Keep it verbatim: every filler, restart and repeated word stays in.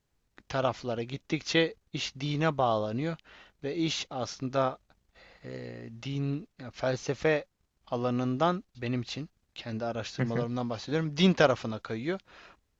taraflara gittikçe iş dine bağlanıyor ve iş aslında e, din, ya felsefe alanından benim için kendi Hı hı. araştırmalarımdan bahsediyorum. Din tarafına kayıyor.